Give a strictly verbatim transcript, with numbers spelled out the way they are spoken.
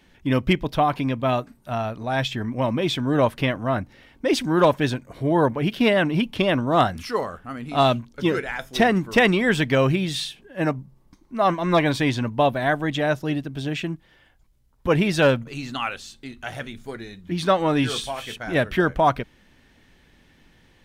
You know, people talking about uh, last year, well, Mason Rudolph can't run. Mason Rudolph isn't horrible. He can he can run. Sure. I mean, he's um, a good know, athlete. Ten, for... ten years ago, he's in a no, I'm not going to say he's an above-average athlete at the position, but he's a he's not a, a heavy-footed. He's not one of these pure pocket passer, yeah pure right? pocket.